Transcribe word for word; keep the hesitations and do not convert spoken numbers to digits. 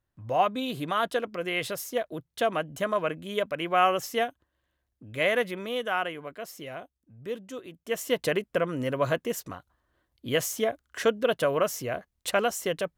बाबी हिमाचलप्रदेशस्य उच्चमध्यमवर्गीयपरिवारस्य गैरजिम्मेदारयुवकस्य बिर्जु इत्यस्य चरित्रं निर्वहति स्म, यस्य क्षुद्रचौरस्य छलस्य च